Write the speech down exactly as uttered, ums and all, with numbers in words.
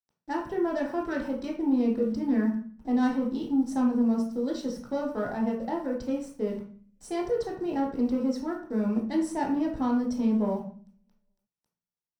After Mother Hubbard had given me a good dinner, and I had eaten some of the most delicious clover I have ever tasted, Santa took me up into his workroom and set me upon the table.